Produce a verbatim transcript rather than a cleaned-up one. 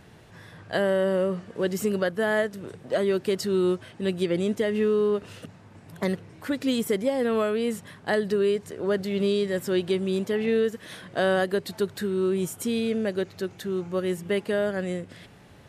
Uh, what do you think about that? Are you okay to, you know, give an interview? And quickly he said, yeah, no worries, I'll do it. What do you need? And so he gave me interviews. Uh, I got to talk to his team. I got to talk to Boris Becker. And he,